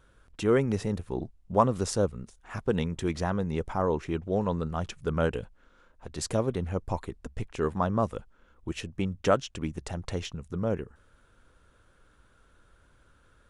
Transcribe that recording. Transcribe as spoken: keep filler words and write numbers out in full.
During this interval, one of the servants, happening to examine the apparel she had worn on the night of the murder, had discovered in her pocket the picture of my mother, which had been judged to be the temptation of the murderer.